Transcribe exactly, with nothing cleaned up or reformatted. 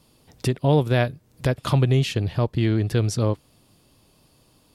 Did all of that, that combination help you in terms of